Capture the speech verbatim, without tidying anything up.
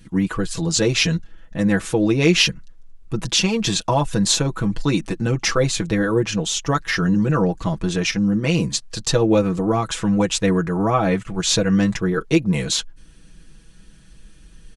recrystallization, and their foliation, but the change is often so complete that no trace of their original structure and mineral composition remains to tell whether the rocks from which they were derived were sedimentary or igneous.